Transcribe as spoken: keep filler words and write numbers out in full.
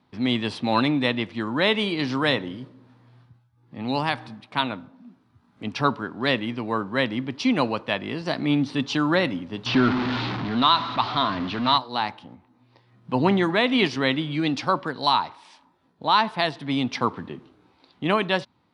with me this morning that if you're ready is ready, and we'll have to kind of interpret ready, the word ready, but you know what that is. That means that you're ready, that you're, you're not behind, you're not lacking. But when you're ready is ready, you interpret life. Life has to be interpreted. You know, it does.